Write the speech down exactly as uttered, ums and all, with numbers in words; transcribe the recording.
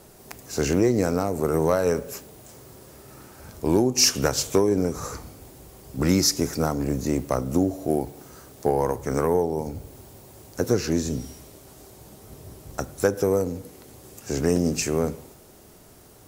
К сожалению, она вырывает лучших, достойных, близких нам людей по духу, по рок-н-роллу. Это жизнь. От этого, к сожалению, ничего